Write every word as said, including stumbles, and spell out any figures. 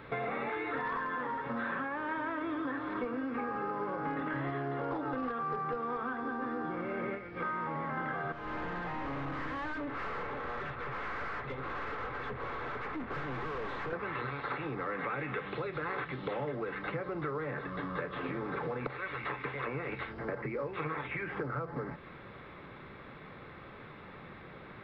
seven and eighteen are invited to play basketball with Kevin Durant. That's June twenty-seventh and twenty-eighth at the O two Houston Huffman